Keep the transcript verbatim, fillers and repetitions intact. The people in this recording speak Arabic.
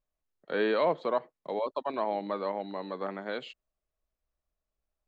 إيه، اه بصراحة هو طبعا هو ما هو ما ما دهنهاش.